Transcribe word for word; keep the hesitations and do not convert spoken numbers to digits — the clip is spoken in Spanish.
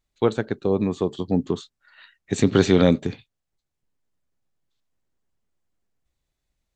fuerza que todos nosotros juntos. Es impresionante.